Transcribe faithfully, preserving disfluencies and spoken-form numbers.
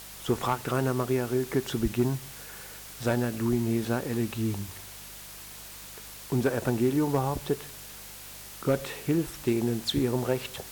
So fragt Rainer Maria Rilke zu Beginn seiner Duineser Elegien. Unser Evangelium behauptet, Gott hilft denen zu ihrem Recht,